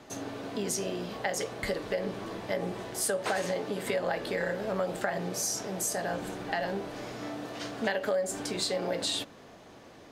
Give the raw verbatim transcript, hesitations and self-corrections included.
easy as it could have been, and so pleasant. You feel like you're among friends instead of at a medical institution, which